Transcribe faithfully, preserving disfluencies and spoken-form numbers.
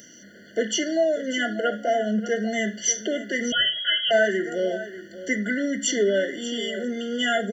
Почему у меня пропал интернет? Что ты не разговаривал? Ты глючила, и у меня